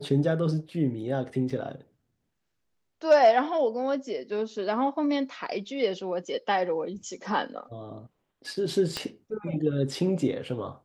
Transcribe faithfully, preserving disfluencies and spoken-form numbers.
全家都是剧迷啊，听起来。对，然后我跟我姐就是，然后后面台剧也是我姐带着我一起看的。啊，是是亲那个亲姐是吗？